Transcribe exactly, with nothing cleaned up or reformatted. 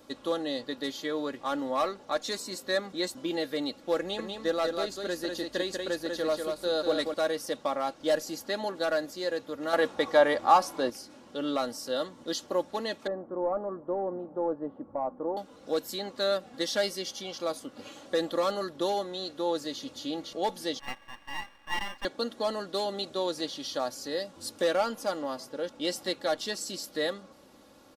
de tone de deșeuri anual, acest sistem este binevenit. Pornim de la doisprezece treisprezece la sută colectare separat, iar sistemul garanție-returnare pe care astăzi îl lansăm își propune pentru anul două mii douăzeci și patru o țintă de șaizeci și cinci la sută. Pentru anul două mii douăzeci și cinci, optzeci la sută. Începând cu anul două mii douăzeci și șase, speranța noastră este că acest sistem